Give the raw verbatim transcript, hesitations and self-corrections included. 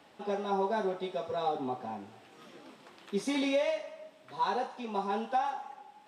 करना होगा, रोटी कपड़ा और मकान। इसीलिए भारत की महानता